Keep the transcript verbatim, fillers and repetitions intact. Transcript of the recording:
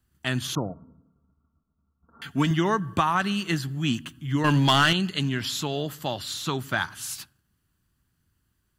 and soul. When your body is weak, your mind and your soul fall so fast.